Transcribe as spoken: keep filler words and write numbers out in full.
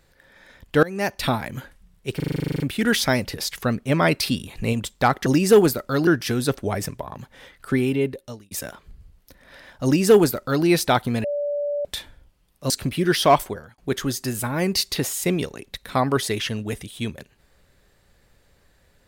During that time, a computer scientist from M I T named Doctor ELIZA was the earlier Joseph Weizenbaum created ELIZA. ELIZA was the earliest documented computer software which was designed to simulate conversation with a human.